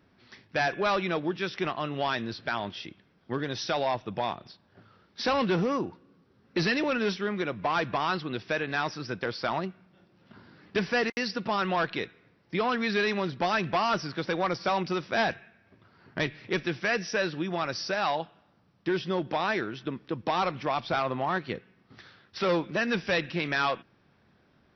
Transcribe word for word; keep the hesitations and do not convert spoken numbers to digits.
that, well, you know, we're just going to unwind this balance sheet. We're going to sell off the bonds. Sell them to who? Is anyone in this room going to buy bonds when the Fed announces that they're selling? The Fed is the bond market. The only reason anyone's buying bonds is because they want to sell them to the Fed. Right? If the Fed says we want to sell, there's no buyers. The, the bottom drops out of the market. So then the Fed came out